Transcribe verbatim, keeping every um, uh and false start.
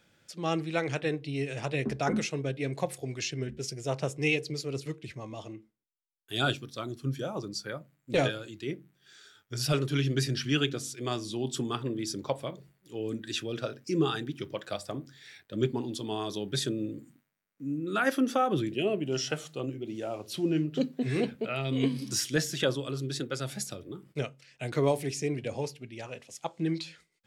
zu machen. Wie lange hat denn die, hat der Gedanke schon bei dir im Kopf rumgeschimmelt, bis du gesagt hast, nee, jetzt müssen wir das wirklich mal machen? Ja, ich würde sagen, fünf Jahre sind es her mit ja. der Idee. Es ist halt natürlich ein bisschen schwierig, das immer so zu machen, wie ich es im Kopf habe. Und ich wollte halt immer einen Videopodcast haben, damit man uns immer so ein bisschen live in Farbe sieht, ja, wie der Chef dann über die Jahre zunimmt. Mhm. Ähm, das lässt sich ja so alles ein bisschen besser festhalten, ne? Ja, dann können wir hoffentlich sehen, wie der Host über die Jahre etwas abnimmt.